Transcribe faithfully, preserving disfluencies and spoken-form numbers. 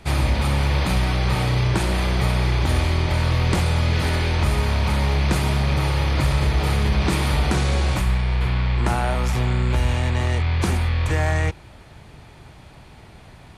Miles a minute today.